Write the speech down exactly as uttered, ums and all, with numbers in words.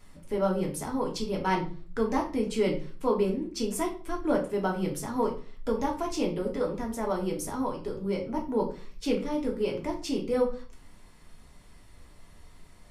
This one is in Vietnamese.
về bảo hiểm xã hội trên địa bàn, công tác tuyên truyền, phổ biến chính sách, pháp luật về bảo hiểm xã hội, công tác phát triển đối tượng tham gia bảo hiểm xã hội tự nguyện bắt buộc, triển khai thực hiện các chỉ tiêu